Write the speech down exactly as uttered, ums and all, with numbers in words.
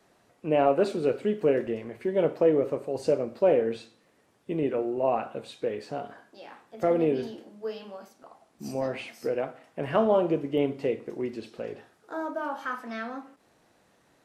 Now, this was a three-player game. If you're going to play with a full seven players, you need a lot of space, huh? Yeah, it's going to be way more small. More spread out. And how long did the game take that we just played? Uh, about half an hour.